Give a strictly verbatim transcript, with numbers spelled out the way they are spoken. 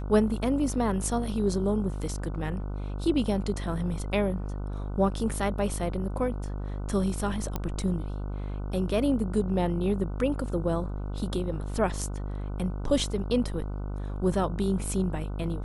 When the envious man saw that he was alone with this good man, he began to tell him his errand, walking side by side in the court, till he saw his opportunity, and getting the good man near the brink of the well, he gave him a thrust, and pushed him into it, without being seen by anyone.